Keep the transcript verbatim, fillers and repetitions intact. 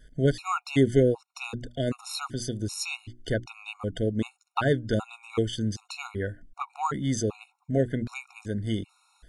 What you've rolled on the surface of the sea, Captain Nemo told me, I've done in the ocean's interior, but more easily, more completely than he.